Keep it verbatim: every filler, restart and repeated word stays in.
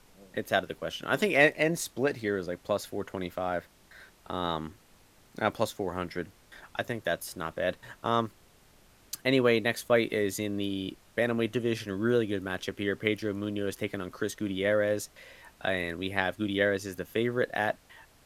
it's out of the question. I think N, N split here is like plus four twenty-five, um, uh, plus four hundred. I think that's not bad. Um, anyway, next fight is in the bantamweight division. A really good matchup here. Pedro Munoz taking on Chris Gutierrez, and we have Gutierrez is the favorite at